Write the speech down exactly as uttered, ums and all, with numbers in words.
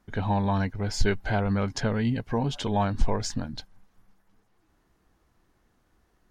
took a hardline, aggressive paramilitary approach to law enforcement.